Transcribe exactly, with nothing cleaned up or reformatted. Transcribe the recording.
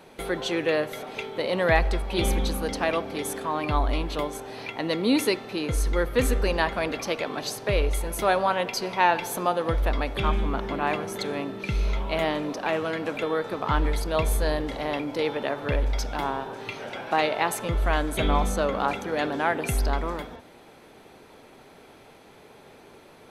For Judith, the interactive piece, which is the title piece, Calling All Angels, and the music piece, we're physically not going to take up much space, and so I wanted to have some other work that might complement what I was doing. And I learned of the work of Anders Nilsson and David Everett uh, by asking friends, and also uh, through emin artists dot org.